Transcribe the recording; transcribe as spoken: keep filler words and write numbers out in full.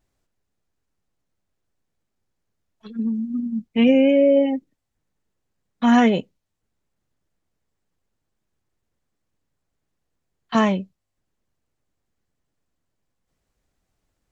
うん、ええ、はい、はい。